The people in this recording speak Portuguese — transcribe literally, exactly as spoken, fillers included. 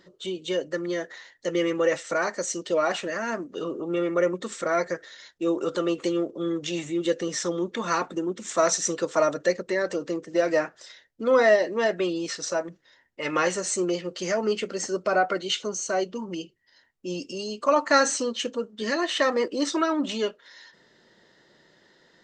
de, de- da minha, da minha memória fraca, assim, que eu acho, né? Ah, eu, minha memória é muito fraca. Eu, eu também tenho um desvio de atenção muito rápido e muito fácil, assim, que eu falava até que eu tenho, ah, eu tenho T D A H. Não é, não é bem isso, sabe? É mais assim mesmo que realmente eu preciso parar para descansar e dormir. E, e colocar assim, tipo, de relaxar mesmo. Isso não é um dia.